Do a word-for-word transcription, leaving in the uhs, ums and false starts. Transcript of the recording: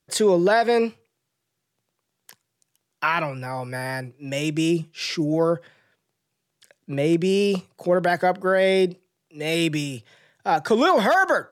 to eleven, I don't know, man. Maybe, sure. Maybe quarterback upgrade, maybe. Uh, Khalil Herbert